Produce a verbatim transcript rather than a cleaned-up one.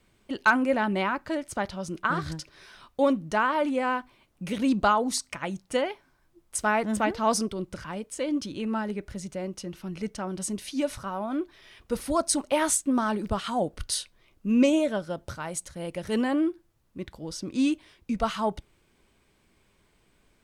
Angela Merkel zweitausendacht mhm. und Dalia Grybauskaite zwei, mhm. zweitausenddreizehn, die ehemalige Präsidentin von Litauen. Das sind vier Frauen, bevor zum ersten Mal überhaupt mehrere Preisträgerinnen mit großem I überhaupt